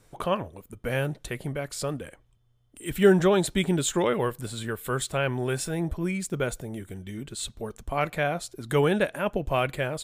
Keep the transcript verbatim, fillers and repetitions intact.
O'Connell of the band Taking Back Sunday. If you're enjoying Speak and Destroy, or if this is your first time listening, please, the best thing you can do to support the podcast is go into Apple Podcasts